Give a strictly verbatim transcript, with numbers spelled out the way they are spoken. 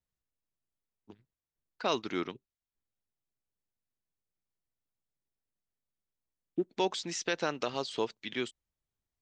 Kaldırıyorum. Kickbox nispeten daha soft biliyorsun.